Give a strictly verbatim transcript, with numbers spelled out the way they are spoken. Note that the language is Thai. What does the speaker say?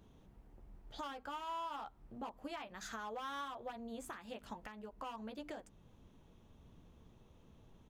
พลอยก็บอกผู้ใหญ่นะคะว่าวันนี้สาเหตุของการยกกองไม่ได้เกิด